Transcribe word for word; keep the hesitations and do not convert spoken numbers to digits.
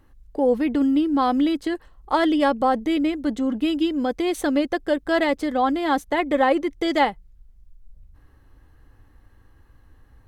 Covid उन्नी मामलें च हालिया बाद्धे ने बजुर्गें गी मते समें तक्कर घरै च रौह्ने आस्तै डराई दित्ते दा ऐ।